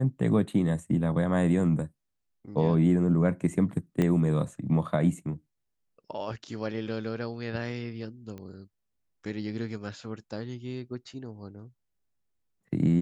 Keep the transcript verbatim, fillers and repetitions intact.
Gente cochina, así, la weá más hedionda. O Ya. vivir en un lugar que siempre esté húmedo, así, mojadísimo. Oh, es que igual el olor a humedad es hediondo, weón. Pero yo creo que es más soportable que cochino, ¿o no? Sí,